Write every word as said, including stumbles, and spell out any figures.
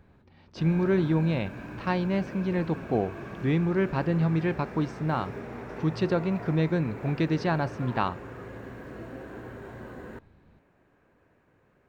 직무를 이용해 타인의 승진을 돕고 뇌물을 받은 혐의를 받고 있으나 구체적인 금액은 공개되지 않았습니다.